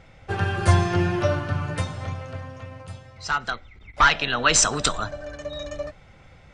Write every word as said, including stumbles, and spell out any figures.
三特拜見兩位首座啦。